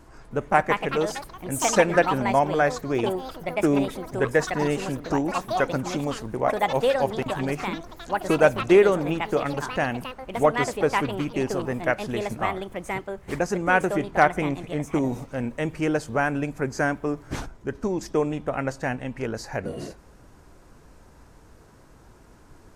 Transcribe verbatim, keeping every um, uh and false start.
the packet headers and send that in a normalized way to the destination tools, which are consumers of, of, of the information, so that they don't need to understand what the specific details of the encapsulation are. It doesn't matter if you're tapping into an M P L S W A N link, for example, the tools don't need to understand M P L S headers.